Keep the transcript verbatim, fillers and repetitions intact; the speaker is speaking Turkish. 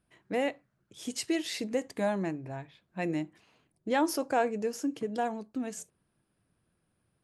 Ve hiçbir şiddet görmediler. Hani yan sokağa gidiyorsun, kediler mutlu mesut.